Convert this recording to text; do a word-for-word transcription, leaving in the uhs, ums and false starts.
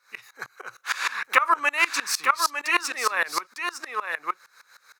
Government agencies. Government Disneyland. With Disneyland. With